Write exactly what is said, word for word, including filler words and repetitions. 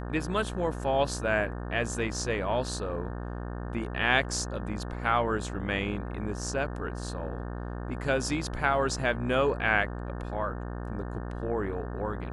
It is much more false that, as they say also, the acts of these powers remain in the separate soul, because these powers have no act apart from the corporeal organ.